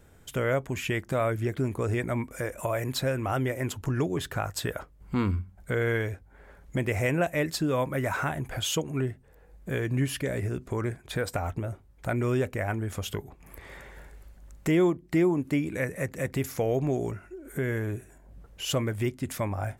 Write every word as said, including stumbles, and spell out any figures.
større projekter og i virkeligheden gået hen og, og antaget en meget mere antropologisk karakter. Hmm. Øh, men det handler altid om, at jeg har en personlig øh, nysgerrighed på det til at starte med. Der er noget, jeg gerne vil forstå. Det er jo, det er jo en del af, af, af det formål, øh, som er vigtigt for mig.